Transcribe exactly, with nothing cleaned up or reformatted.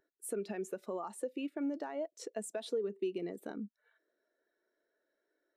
sometimes the philosophy from the diet, especially with veganism.